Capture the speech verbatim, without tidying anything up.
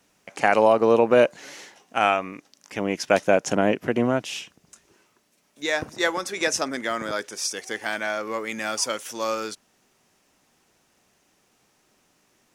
catalog a little bit. Um, can we expect that tonight pretty much? Yeah, yeah. Once we get something going, we like to stick to kind of what we know so it flows.